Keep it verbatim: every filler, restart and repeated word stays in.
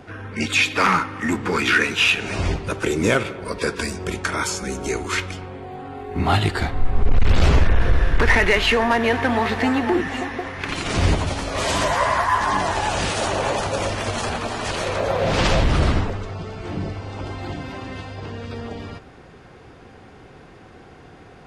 Мечта любой женщины. Например, вот этой прекрасной девушки. Малика. Подходящего момента может и не быть.